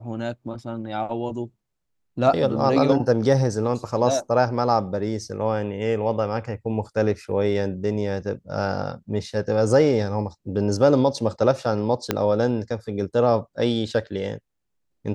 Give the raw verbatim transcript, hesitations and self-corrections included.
هناك مثلا يعوضوا. لا ايوه، دول على الاقل رجعوا. انت مجهز اللي هو انت خلاص لا. انت رايح ملعب باريس، اللي هو يعني ايه الوضع معاك هيكون مختلف شويه، الدنيا هتبقى مش هتبقى زي يعني هو مخ... بالنسبه لي الماتش ما اختلفش عن الماتش الاولاني اللي كان في انجلترا باي شكل يعني.